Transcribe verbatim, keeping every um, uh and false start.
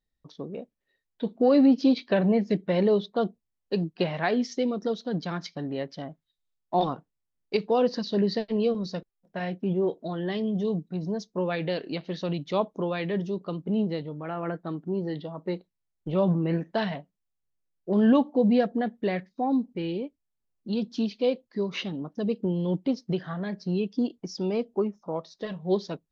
हो गया। तो कोई भी चीज करने से पहले उसका एक गहराई से मतलब उसका जांच कर लिया जाए। और एक और इसका सॉल्यूशन ये हो सकता है कि जो ऑनलाइन जो बिजनेस प्रोवाइडर या फिर सॉरी जॉब प्रोवाइडर जो कंपनीज है, जो बड़ा बड़ा कंपनीज है जहाँ पे जॉब मिलता है, उन लोग को भी अपना प्लेटफॉर्म पे ये चीज का एक क्वेश्चन मतलब एक नोटिस दिखाना चाहिए कि इसमें कोई फ्रॉडस्टर हो सकता